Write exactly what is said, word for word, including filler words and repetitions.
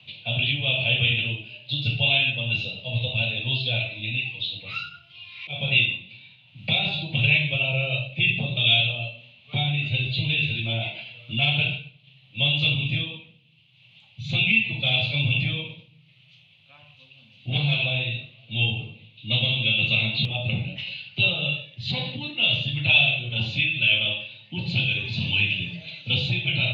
हाम्रो युवा भाइ बहिनीहरू जुन चाहिँ पलायन बन्दैछ अब तपाईहरुले रोजगार यही खोज्नुपर्छ। पनि बाँसको भर्याङ बनाएर तिरपल लगाएर पानी छरी चुले छरीमा नाटक मञ्चन हुन्थ्यो, संगीतको कार्यक्रम हुन्थ्यो। उहाँहरूलाई म नमन गर्न चाहन्छु मात्र होइन, तर सम्पूर्ण सिमटा एउटा सिरलाई एउटा उच्च गरेको छ मोहितले र सिमटा